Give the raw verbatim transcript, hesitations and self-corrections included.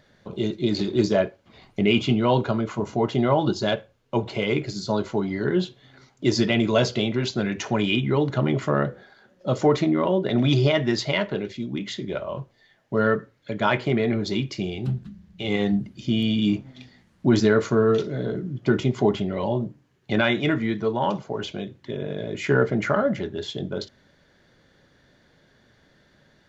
Is is that an eighteen-year-old coming for a fourteen-year-old? Is that okay because it's only four years? Is it any less dangerous than a twenty-eight-year-old coming for a fourteen-year-old? And we had this happen a few weeks ago where a guy came in who was eighteen, and he was there for a thirteen, fourteen-year-old. And I interviewed the law enforcement uh, sheriff in charge of this investigation.